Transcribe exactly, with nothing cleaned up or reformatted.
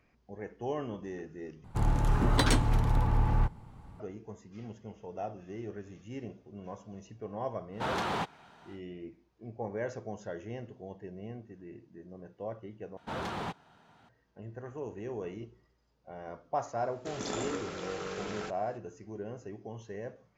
o retorno de, de, de... Aí conseguimos que um soldado veio residir no nosso município novamente, e em conversa com o sargento, com o tenente de, de Nometoc, aí, que é nosso... a gente resolveu aí uh, passar ao Conselho uh, Comunitário da Segurança e o CONCEP